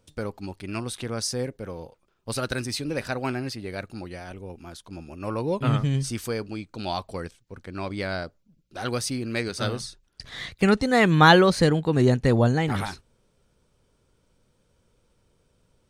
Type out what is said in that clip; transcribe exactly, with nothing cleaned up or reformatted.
pero como que no los quiero hacer, pero... O sea, la transición de dejar one-liners y llegar como ya a algo más como monólogo, uh-huh. sí fue muy como awkward, porque no había algo así en medio, ¿sabes? Uh-huh. Que no tiene de malo ser un comediante de one-liners. Ajá.